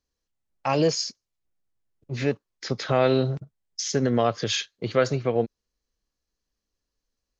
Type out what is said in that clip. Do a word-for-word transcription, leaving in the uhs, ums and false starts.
Alles wird total cinematisch. Ich weiß nicht warum.